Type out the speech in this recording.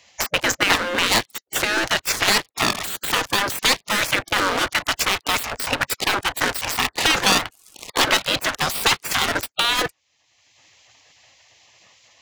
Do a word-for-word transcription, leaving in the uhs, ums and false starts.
because they are mapped to the sectors. So those sectors, you're going to look at the checklist and see which competencies are covered under each of those sections, and